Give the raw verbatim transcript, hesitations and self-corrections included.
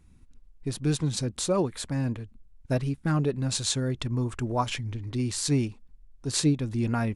His business had so expanded that he found it necessary to move to Washington, D C, the seat of the United